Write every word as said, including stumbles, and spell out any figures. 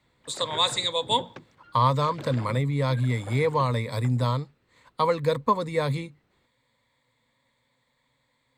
புஸ்தகம் வாசிங்க பார்ப்போம். ஆதாம் தன் மனைவியாகிய ஏவாளை அறிந்தான். அவள் கர்ப்பவதியாகி